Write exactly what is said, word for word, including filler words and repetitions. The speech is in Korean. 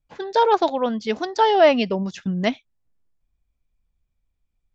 혼자라서 그런지 혼자 여행이 너무 좋네?